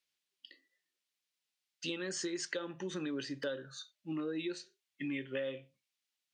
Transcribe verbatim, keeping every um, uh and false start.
Tiene seis campus universitarios, uno de ellos en Israel.